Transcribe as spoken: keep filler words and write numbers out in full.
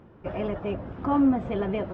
Elle était comme c'est la verre.